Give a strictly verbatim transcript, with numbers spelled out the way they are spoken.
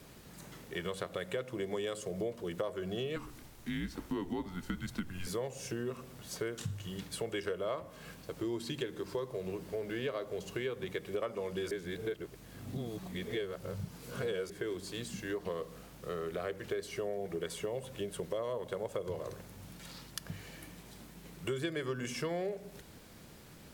Et dans certains cas, tous les moyens sont bons pour y parvenir. Et ça peut avoir des effets déstabilisants sur ceux qui sont déjà là. Ça peut aussi quelquefois conduire à construire des cathédrales dans le désert, ou fait aussi sur euh, la réputation de la science qui ne sont pas entièrement favorables. Deuxième évolution,